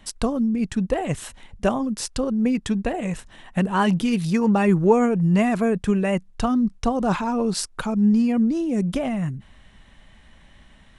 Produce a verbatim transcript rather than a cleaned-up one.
Stone me to death, don't stone me to death, and I'll give you my word never to let Tom Totherhouse come near me again."